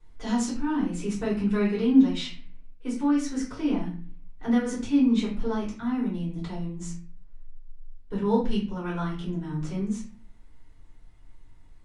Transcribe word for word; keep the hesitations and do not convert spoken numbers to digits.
To her surprise, he spoke in very good English, his voice was clear, and there was a tinge of polite irony in the tones. "But all people are alike in the mountains."